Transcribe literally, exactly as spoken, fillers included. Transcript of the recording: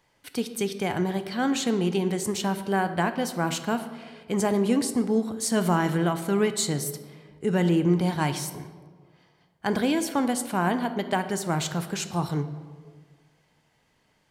beschäftigt sich der amerikanische Medienwissenschaftler Douglas Rushkoff in seinem jüngsten Buch Survival of the Richest – Überleben der Reichsten. Andreas von Westphalen hat mit Douglas Rushkoff gesprochen.